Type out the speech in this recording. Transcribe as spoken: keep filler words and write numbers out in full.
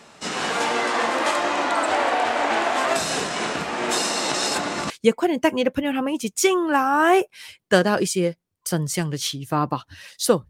也快点带你的朋友他们一起进来，得到一些正向的启发吧。So